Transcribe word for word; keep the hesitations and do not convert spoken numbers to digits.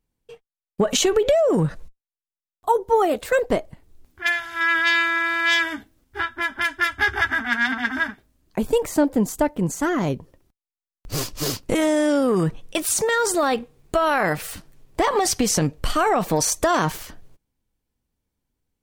What should we do? Oh boy, a trumpet! I think something's stuck inside. Ooh, it smells like barf. That must be some powerful stuff.